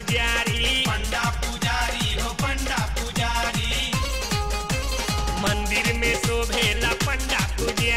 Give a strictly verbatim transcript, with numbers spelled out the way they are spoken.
पुजारी पंडा पुजारी हो पंडा पुजारी मंदिर में शोभेला पंडा पुजारी।